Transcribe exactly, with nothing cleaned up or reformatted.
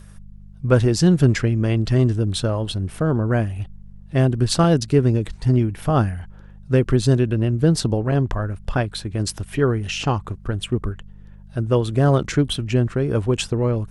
But his infantry maintained themselves in firm array, and besides giving a continued fire, they presented an invincible rampart of pikes against the furious shock of Prince Rupert, and those gallant troops of gentry of which the royal